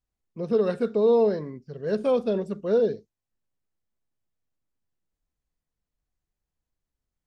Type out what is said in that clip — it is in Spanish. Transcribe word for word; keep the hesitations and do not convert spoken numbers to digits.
No se lo gaste todo en cerveza, o sea, no se puede.